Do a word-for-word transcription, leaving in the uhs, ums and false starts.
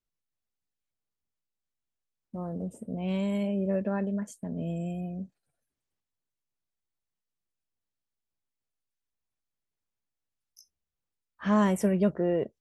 そうですね。いろいろありましたね。はい。それよく